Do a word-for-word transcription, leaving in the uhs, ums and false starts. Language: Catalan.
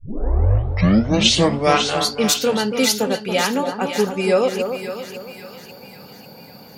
Sardanes, instrumentista de piano, acordió i...